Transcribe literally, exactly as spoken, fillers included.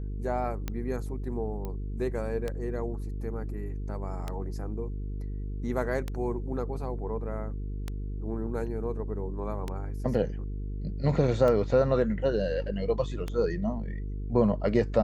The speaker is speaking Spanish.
ya vivía en su última década, era, era un sistema que estaba agonizando, iba a caer por una cosa o por otra, un, un año en otro, pero no daba más. Ese Hombre, sistema. Nunca se sabe, ustedes no tienen redes, en Europa sí lo sé, ¿no? Y, bueno, aquí está,